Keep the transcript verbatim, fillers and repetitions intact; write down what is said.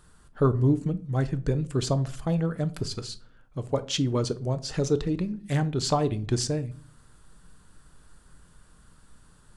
Her movement might have been for some finer emphasis of what she was at once hesitating and deciding to say.